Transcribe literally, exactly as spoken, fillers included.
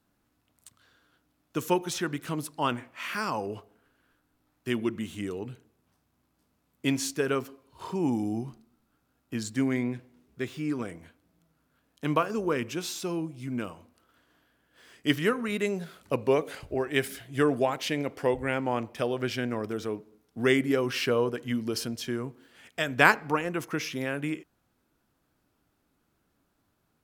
The focus here becomes on how they would be healed instead of who is doing the healing. And by the way, just so you know, if you're reading a book or if you're watching a program on television or there's a radio show that you listen to, and that brand of Christianity